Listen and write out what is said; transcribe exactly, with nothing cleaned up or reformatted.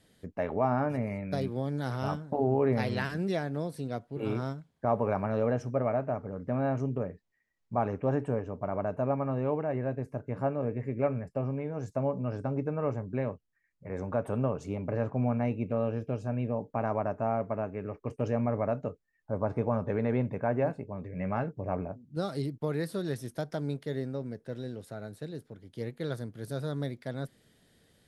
en Taiwán, en Taiwán, ajá, Singapur, en... Tailandia, ¿no? Singapur, Sí, ajá. claro, porque la mano de obra es súper barata, pero el tema del asunto es, vale, tú has hecho eso para abaratar la mano de obra y ahora te estás quejando de que, es que, claro, en Estados Unidos estamos, nos están quitando los empleos. Eres un cachondo. Si empresas como Nike y todos estos se han ido para abaratar, para que los costos sean más baratos. Lo que pasa es que cuando te viene bien te callas y cuando te viene mal, pues hablas. No, y por eso les está también queriendo meterle los aranceles, porque quiere que las empresas americanas